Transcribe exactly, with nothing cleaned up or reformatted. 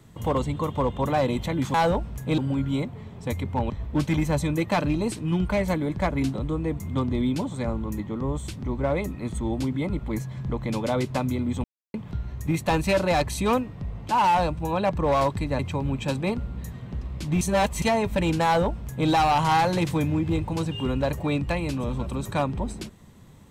Foro se incorporó por la derecha, lo hizo muy bien. O sea que podemos, utilización de carriles, nunca le salió el carril donde, donde vimos, o sea, donde yo los yo grabé, estuvo muy bien, y pues lo que no grabé también lo hizo muy bien. Distancia de reacción, ah, póngale aprobado, que ya he hecho muchas veces. Distancia de frenado, en la bajada le fue muy bien, como se pudieron dar cuenta, y en los otros campos.